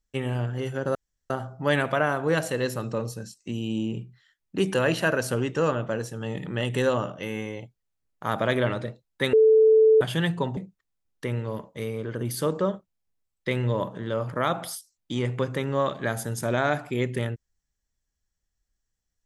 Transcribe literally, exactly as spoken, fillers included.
Mira, es verdad. Bueno, pará, voy a hacer eso entonces. Y listo, ahí ya resolví todo, me parece. Me, me quedó. Eh... Ah, pará que lo anoté. Tengo gallones con... Tengo el risotto, tengo los wraps y después tengo las ensaladas que te